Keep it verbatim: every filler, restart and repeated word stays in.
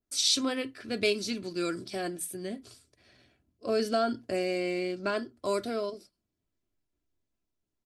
şımarık ve bencil buluyorum kendisini. O yüzden eee, ben orta yol